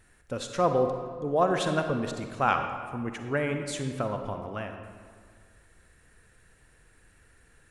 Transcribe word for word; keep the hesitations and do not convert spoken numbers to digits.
Thus troubled, the waters sent up a misty cloud, from which rain soon fell upon the land.